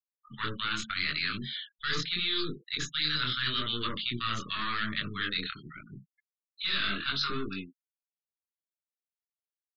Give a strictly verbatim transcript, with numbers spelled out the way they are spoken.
or last biennium. First, can you explain at a high level what P FAS are and where they come from? Yeah, absolutely.